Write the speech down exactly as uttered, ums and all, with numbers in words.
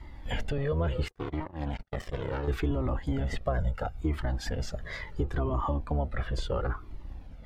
Estudió magisterio en la especialidad de Filología Hispánica y Francesa y trabajó como profesora.